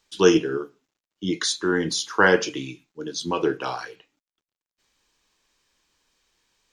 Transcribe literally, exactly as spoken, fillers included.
later, he experienced tragedy when his mother died.